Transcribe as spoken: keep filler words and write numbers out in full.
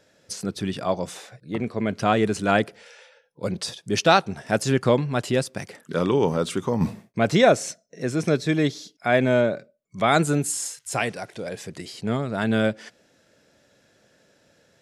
Natürlich auch auf jeden Kommentar, jedes Like. Und wir starten. Herzlich willkommen, Matthias Beck. Ja, hallo, herzlich willkommen. Matthias, es ist natürlich eine Wahnsinnszeit aktuell für dich, ne? Eine